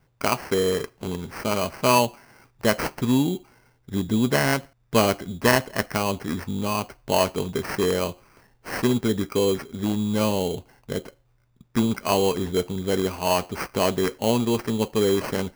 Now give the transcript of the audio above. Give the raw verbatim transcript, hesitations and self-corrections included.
café in Curacao. That's true, you do that, but that account is not part of the sale simply because we know that Pink Owl is working very hard to start their own roasting operation,